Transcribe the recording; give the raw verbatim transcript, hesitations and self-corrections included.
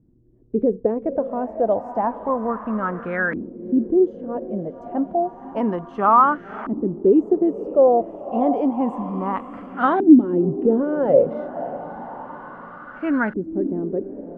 Because back at the hospital, staff were working on Gary. He'd been shot in the temple, in the jaw, at the base of his skull, and in his neck. Oh my gosh. I didn't write this part down, but